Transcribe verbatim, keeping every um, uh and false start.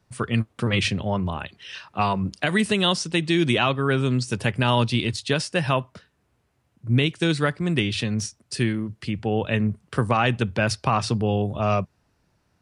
for information online. Um, everything else that they do, the algorithms, the technology, it's just to help make those recommendations to people and provide the best possible uh,